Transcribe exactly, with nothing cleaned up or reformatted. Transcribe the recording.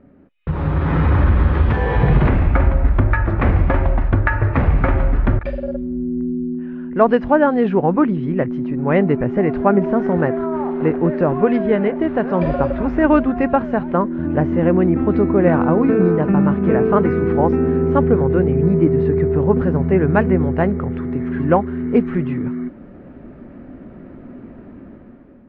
Lors des trois derniers jours en Bolivie, l'altitude moyenne dépassait les trois mille cinq cents mètres. Les hauteurs boliviennes étaient attendues par tous et redoutées par certains. La cérémonie protocolaire à Uyuni n'a pas marqué la fin des souffrances, simplement donné une idée de ce que peut représenter le mal des montagnes quand tout est plus lent et plus dur.